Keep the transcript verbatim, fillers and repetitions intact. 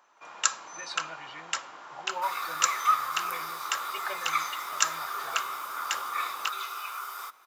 Dès son origine, Rouart connaît un dynamisme économique remarquable.